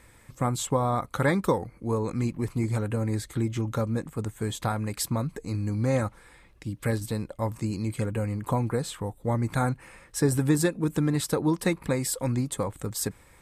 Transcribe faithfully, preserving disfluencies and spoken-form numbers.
Francois Karenko will meet with New Caledonia's collegial government for the first time next month in Noumea. The president of the New Caledonian Congress, Roch Wamitan, says the visit with the minister will take place on the twelfth of September.